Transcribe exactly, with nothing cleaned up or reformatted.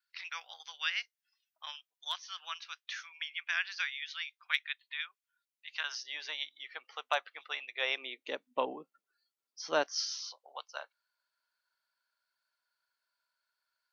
can go all the way. Um, lots of the ones with two medium badges are usually quite good to do, because usually you can by completing the game you get both. So that's what's that?